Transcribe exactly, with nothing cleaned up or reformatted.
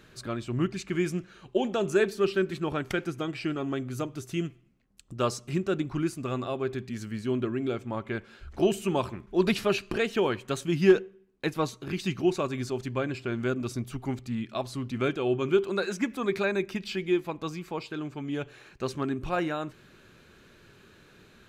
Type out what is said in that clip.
Ist gar nicht so möglich gewesen. Und dann selbstverständlich noch ein fettes Dankeschön an mein gesamtes Team, das hinter den Kulissen daran arbeitet, diese Vision der Ringlife-Marke groß zu machen. Und ich verspreche euch, dass wir hier etwas richtig Großartiges auf die Beine stellen werden, das in Zukunft die absolut die Welt erobern wird. Und es gibt so eine kleine kitschige Fantasievorstellung von mir, dass man in ein paar Jahren